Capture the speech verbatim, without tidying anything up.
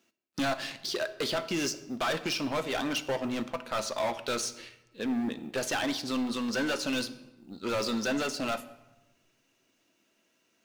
Ja, ich, ich habe dieses Beispiel schon häufig angesprochen, hier im Podcast auch, dass ähm, das ja eigentlich so ein, so ein sensationelles, oder so ein sensationeller